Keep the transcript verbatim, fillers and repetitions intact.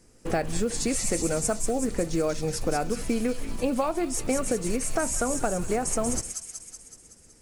O secretário de Justiça e Segurança Pública, Diógenes Curado Filho, envolve a dispensa de licitação para ampliação do